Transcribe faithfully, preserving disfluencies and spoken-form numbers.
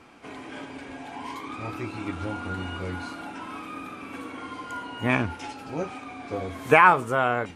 I don't think he could jump on these bikes. Yeah. What the? That was a